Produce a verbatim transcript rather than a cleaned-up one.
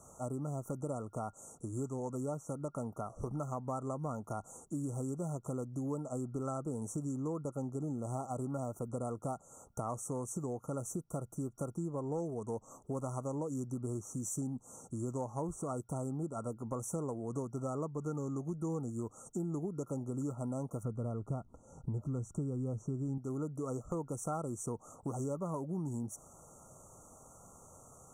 arrimaha federaalka iyadoo odayaasha dhaqanka xubnaha baarlamaanka iyo hay'adaha kala duwan ay bilaabeen sidii loo dhaqangelin lahaa arrimaha federaalka taasoo sidoo kale si tartiib tartiib loo wado wada hadallo iyo dib u heshiisiin iyadoo hawshu ay tahay mid adag balse la wado dadaalo badan oo lagu doonayo in lagu dhaqangeliyo hanaanka federaalka Nicholas Kay ayaa sheegay in dawladdu ay xoog saarayso waxyaabaha ugu muhiimsan